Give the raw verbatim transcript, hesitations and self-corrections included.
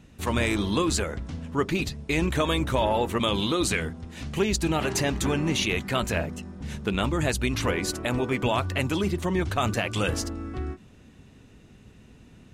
from a loser. Repeat, incoming call from a loser. Please do not attempt to initiate contact. The number has been traced and will be blocked and deleted from your contact list.